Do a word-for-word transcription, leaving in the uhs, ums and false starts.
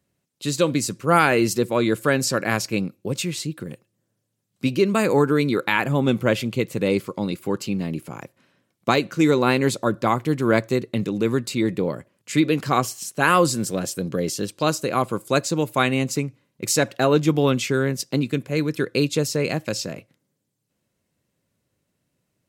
Just don't be surprised if all your friends start asking, what's your secret? Begin by ordering your at-home impression kit today for only fourteen ninety-five dollars. Byte Clear aligners are doctor-directed and delivered to your door. Treatment costs thousands less than braces, plus they offer flexible financing, accept eligible insurance, and you can pay with your H S A F S A.